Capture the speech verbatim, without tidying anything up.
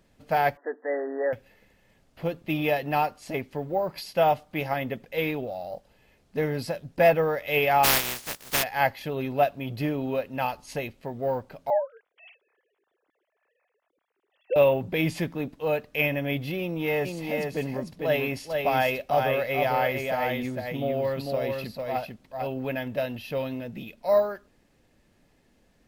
The fact that they uh, put the uh, not safe for work stuff behind a paywall. There's better A Is that actually let me do not safe for work art. So basically put Anime Genius, Genius has been has replaced, been replaced by, by other A Is, other A Is that I use that more, use more, so I should, so I should uh, when I'm done showing the art.